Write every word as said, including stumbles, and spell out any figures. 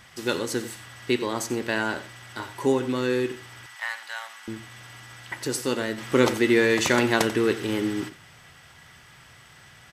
We've got lots of people asking about uh, chord mode, and um, I just thought I'd put up a video showing how to do it in